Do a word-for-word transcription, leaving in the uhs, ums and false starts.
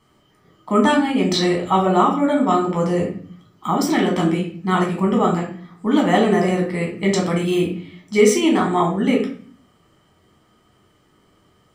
கொண்டாங்க என்று அவள் ஆவலுடன் வாங்கும்போது, அவசரம் இல்லை தம்பி, நாளைக்கு கொண்டு வாங்க, உள்ள வேலை நிறைய இருக்கு என்றபடியே ஜெஸியின் அம்மா உள்ளே